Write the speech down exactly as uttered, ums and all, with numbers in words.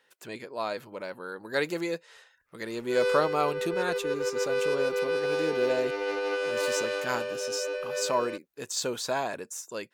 to make it live or whatever. And we're gonna give you we're gonna give you a promo in two matches. Essentially, that's what we're gonna do today. And it's just like, God, this is it's already it's so sad. It's like